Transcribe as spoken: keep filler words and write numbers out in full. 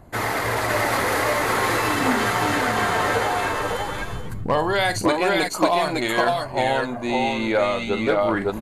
Well, we're actually well, we're in, actually the in the car here on the, on the uh, delivery. Uh,